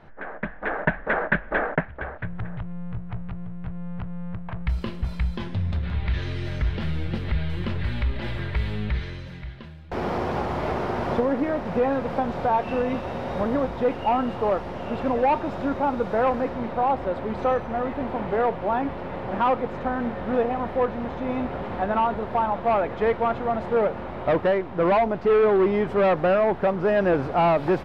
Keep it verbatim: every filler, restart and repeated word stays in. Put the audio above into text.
So we're here at the Dana Defense Factory. We're here with Jake Arnsdorf, who's going to walk us through kind of the barrel making process. We start from everything from barrel blank and how it gets turned through the hammer forging machine and then on to the final product. Jake, why don't you run us through it? Okay, the raw material we use for our barrel comes in as uh, just